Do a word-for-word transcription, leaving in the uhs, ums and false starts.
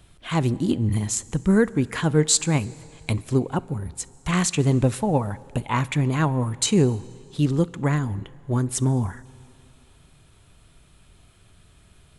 Having eaten this, the bird recovered strength and flew upwards, faster than before, but after an hour or two, he looked round once more.